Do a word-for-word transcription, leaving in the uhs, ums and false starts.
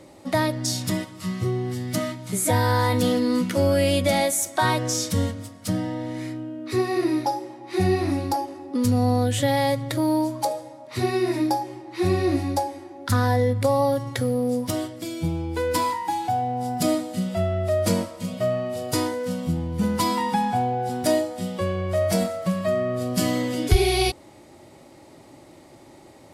dać. Zanim pójdę spać, hmm, hmm, może tu, hmm, hmm, albo tu.